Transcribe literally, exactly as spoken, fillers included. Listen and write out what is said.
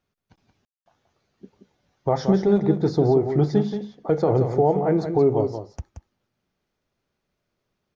Waschmittel gibt es sowohl flüssig als auch in Form eines Pulvers.